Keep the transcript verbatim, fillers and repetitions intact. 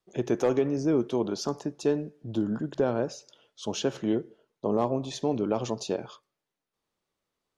était organisé autour de Saint-Étienne-de-Lugdarès, son chef-lieu, dans l'arrondissement de Largentière.